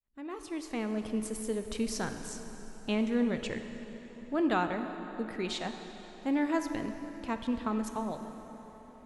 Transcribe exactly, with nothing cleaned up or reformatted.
My master's family consisted of two sons, Andrew and Richard, one daughter, Lucretia, and her husband, Captain Thomas Auld.